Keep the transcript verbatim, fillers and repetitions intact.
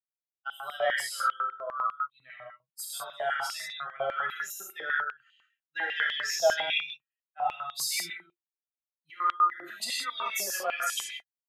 athletics or, or you know, spellcasting or whatever. This is their their their study. Um, so you you're you're continually incentivized to